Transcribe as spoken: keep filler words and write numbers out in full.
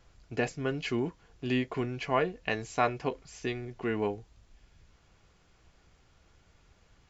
Desmond Choo Lee Khoon Choy and Santokh Singh Grewal